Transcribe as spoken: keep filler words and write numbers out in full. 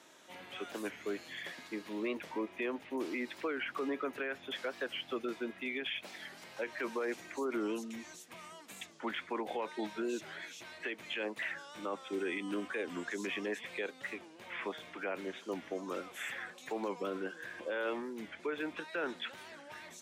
A pessoa também foi evoluindo com o tempo, e depois, quando encontrei essas cassetes todas antigas, acabei por, um, por expor o rótulo de tape junk na altura, e nunca, nunca imaginei sequer que fosse pegar nesse nome para uma, para uma banda. Um, depois, entretanto,